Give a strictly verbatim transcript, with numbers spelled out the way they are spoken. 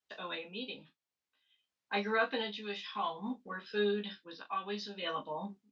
O A meeting. I grew up in a Jewish home where food was always available,